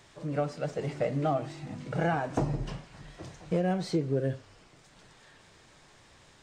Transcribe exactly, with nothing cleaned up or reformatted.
Mirosul ăsta de fenol și brad. Eram sigură.